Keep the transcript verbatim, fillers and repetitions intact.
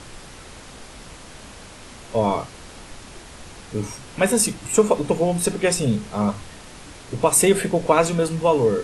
Ó, eu, mas assim, se eu, eu tô falando pra você porque assim, a, o passeio ficou quase o mesmo valor.